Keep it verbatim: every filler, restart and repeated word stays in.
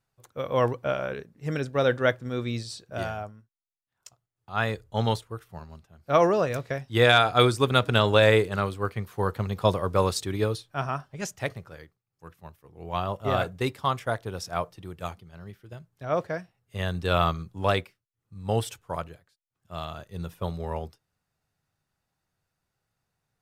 or uh, him and his brother direct the movies. Yeah. Um, I almost worked for him one time. Oh, really? Okay. Yeah, I was living up in L A, and I was working for a company called Arbella Studios. Uh-huh. I guess technically I worked for him for a little while. Yeah. Uh, they contracted us out to do a documentary for them. Oh, okay. And um, like most projects uh, in the film world,